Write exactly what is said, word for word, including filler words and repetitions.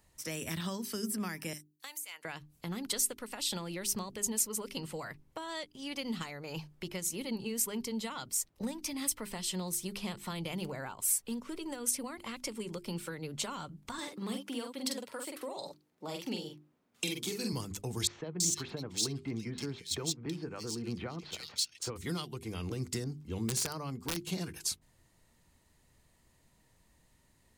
Today at Whole Foods Market. I'm Sandra, and I'm just the professional your small business was looking for. But you didn't hire me because you didn't use LinkedIn Jobs. LinkedIn has professionals you can't find anywhere else, including those who aren't actively looking for a new job, but might be open to the perfect role, like me. In a given month, over seventy percent of LinkedIn users don't visit other leading job sites. So if you're not looking on LinkedIn, you'll miss out on great candidates.